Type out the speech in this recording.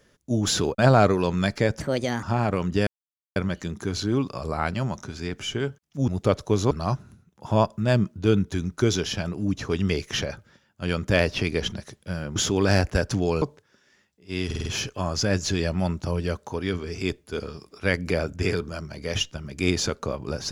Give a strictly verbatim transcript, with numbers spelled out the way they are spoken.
úszó. Elárulom neked, hogy a három gyermekünk közül a lányom, a középső, úgy mutatkozott, na, ha nem döntünk közösen úgy, hogy mégse. Nagyon tehetségesnek úszó lehetett volt, és az edzője mondta, hogy akkor jövő héttől reggel, délben, meg este, meg éjszaka lesz